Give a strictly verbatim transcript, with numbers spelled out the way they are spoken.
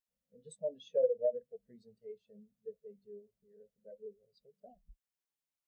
And just wanted to show the wonderful presentation that they do here at the Beverly Hills Hotel.